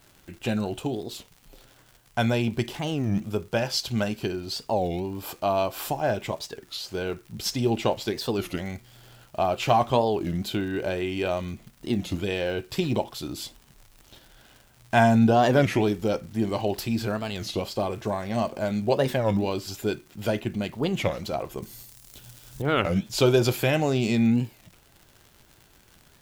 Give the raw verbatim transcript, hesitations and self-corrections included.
general tools. And they became the best makers of uh, fire chopsticks. They're steel chopsticks for lifting uh, charcoal into a um, into their tea boxes. And uh, eventually, the, you know, the whole tea ceremony and stuff started drying up. And what they found was that they could make wind chimes out of them. Yeah. Um, so there's a family in